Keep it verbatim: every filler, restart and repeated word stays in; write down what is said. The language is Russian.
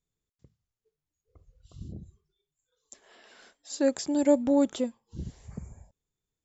секс на работе